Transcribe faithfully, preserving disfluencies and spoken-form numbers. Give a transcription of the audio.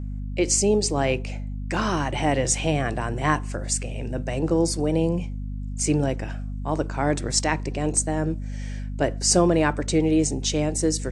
It seems like God had his hand on that first game. The Bengals winning. It seemed like uh, all the cards were stacked against them, but so many opportunities and chances for